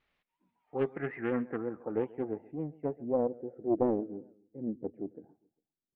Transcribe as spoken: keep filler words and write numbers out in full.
Fue presidente del Colegio de Ciencias y Artes Rurales en Pachuca.